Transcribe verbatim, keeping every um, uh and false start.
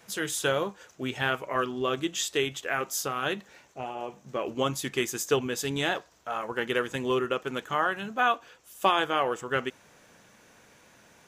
or so, we have our luggage staged outside, uh, but one suitcase is still missing yet. Uh, we're going to get everything loaded up in the car, and in about five hours we're going to be